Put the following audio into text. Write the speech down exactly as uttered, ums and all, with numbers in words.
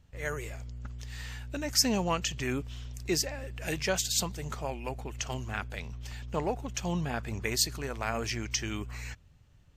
area. The next thing I want to do is adjust something called local tone mapping. Now, local tone mapping basically allows you to